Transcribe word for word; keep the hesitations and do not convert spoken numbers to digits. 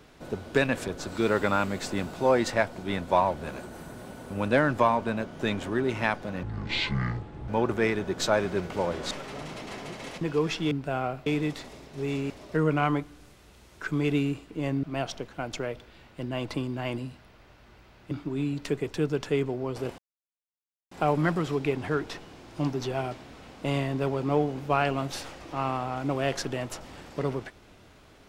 The benefits of good ergonomics, the employees have to be involved in it. And when they're involved in it, things really happen and motivated, excited employees. Negotiated the ergonomic committee in master contract in nineteen ninety. And we took it to the table was that our members were getting hurt on the job, and there was no violence, uh, no accidents, but over